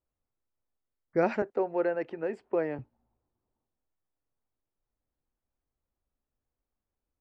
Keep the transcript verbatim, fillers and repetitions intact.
Cara, tô morando aqui na Espanha.